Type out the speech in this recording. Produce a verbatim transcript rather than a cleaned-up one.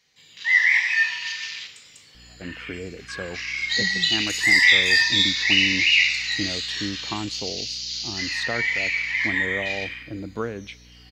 been created. So if the camera can't go in between, you know, two consoles on Star Trek when they're all in the bridge,